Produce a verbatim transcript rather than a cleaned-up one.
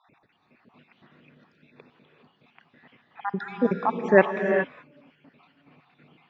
Концерт